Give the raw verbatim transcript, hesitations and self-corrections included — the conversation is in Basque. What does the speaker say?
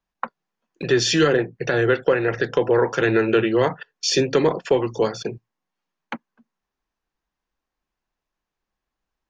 Desioaren eta debekuaren arteko borrokaren ondorioa sintoma fobikoa zen.